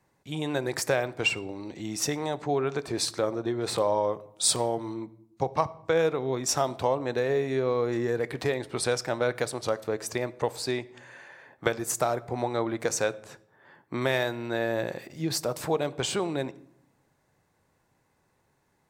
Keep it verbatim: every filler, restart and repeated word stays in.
in en extern person i Singapore eller Tyskland eller U S A som på papper och i samtal med dig och i rekryteringsprocess kan verka som sagt vara extremt proffsig, väldigt stark på många olika sätt. Men just att få den personen